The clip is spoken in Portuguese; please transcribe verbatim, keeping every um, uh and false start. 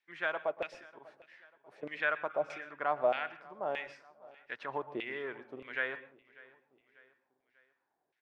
filme já era pra estar sendo, o filme já era pra estar sendo gravado e tudo mais. Já tinha roteiro e tudo, mas já ia